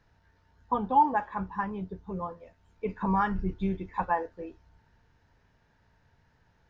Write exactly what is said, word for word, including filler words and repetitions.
Pendant la campagne de Pologne, il commande le du de cavalerie.